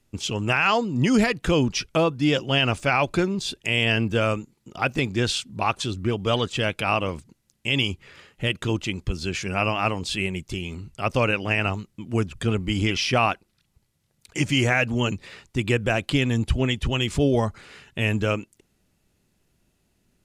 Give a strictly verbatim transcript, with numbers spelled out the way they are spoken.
And so now, new head coach of the Atlanta Falcons, and um, I think this boxes Bill Belichick out of any head coaching position. I don't I don't see any team. I thought Atlanta was going to be his shot if he had one to get back in in twenty twenty-four. And um,